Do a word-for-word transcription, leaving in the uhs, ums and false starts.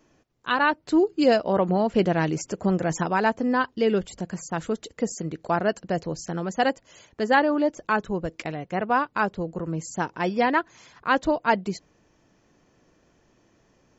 አራቱ የኦሮሞ ፌዴራሊስት ኮንግረስ አባላትና ሌሎች ተከሳሾች ክስ እንዲቋረጥ በተወሰነው መሰረት በዛሬው ዕለት አቶ በቀለ ገርባ፣ አቶ ጉርሜሳ አያና፣ አቶ አዲስ